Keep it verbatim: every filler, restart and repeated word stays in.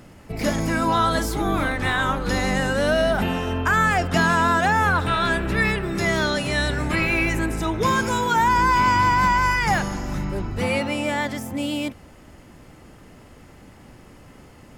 Cut through all this worn out leather. I've got a hundred million reasons to walk away, but baby, I just need